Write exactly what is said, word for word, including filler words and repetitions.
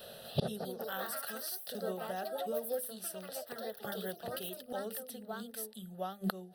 He will ask us to go back to our isms and replicate all the techniques in one go.